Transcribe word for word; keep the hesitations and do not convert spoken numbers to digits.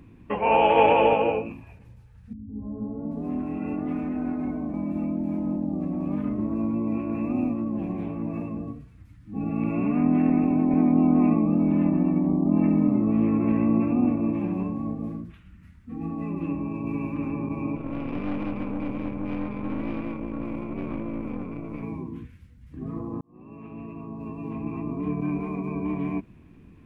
Home.